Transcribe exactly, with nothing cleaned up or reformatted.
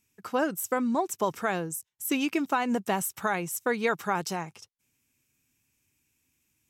Quotes from multiple pros, so you can find the best price for your project.